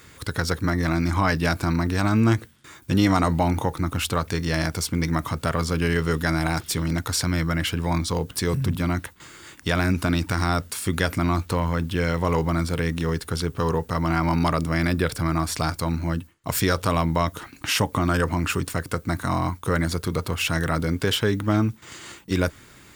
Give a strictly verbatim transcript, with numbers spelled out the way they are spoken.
ezek megjelenni, ha egyáltalán megjelennek, de nyilván a bankoknak a stratégiáját azt mindig meghatározza, hogy a jövő generációinak a szemében is egy vonzó opciót mm. tudjanak jelenteni, tehát független attól, hogy valóban ez a régió itt Közép-Európában el van maradva, én egyértelműen azt látom, hogy a fiatalabbak sokkal nagyobb hangsúlyt fektetnek a környezettudatosságra a döntéseikben, illetve